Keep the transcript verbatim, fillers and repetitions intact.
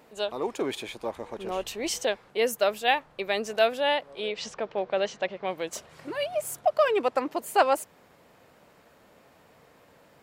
Widzę. Ale uczyłyście się trochę chociaż. No oczywiście. Jest dobrze i będzie dobrze i wszystko poukłada się tak, jak ma być. No i spokojnie, bo tam podstawa